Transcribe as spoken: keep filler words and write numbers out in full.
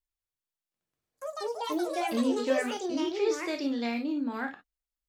And if you're interested in learning more